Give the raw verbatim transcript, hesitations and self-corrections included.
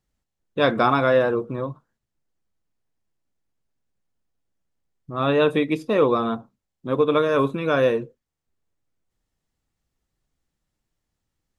क्या गाना गाया यार उसने वो। हाँ यार, फिर किसका है वो गाना? मेरे को तो लगा यार उसने गाया है।